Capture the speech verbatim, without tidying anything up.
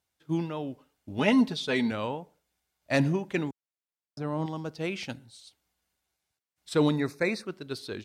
who know when to say no, and who can recognize their own limitations. So when you're faced with the decision,